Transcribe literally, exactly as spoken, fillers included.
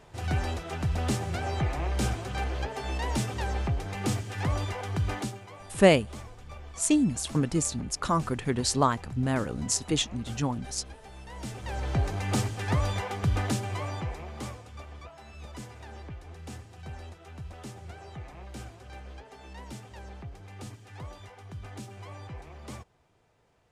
Faye, seeing us from a distance, conquered her dislike of Marilyn sufficiently to join us.